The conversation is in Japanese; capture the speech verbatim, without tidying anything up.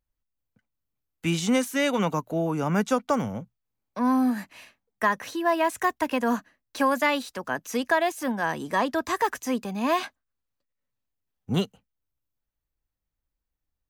ビジネス英語の学校を辞めちゃったの？うん、学費は安かったけど、教材費とか追加レッスンが意外と高くついてね。に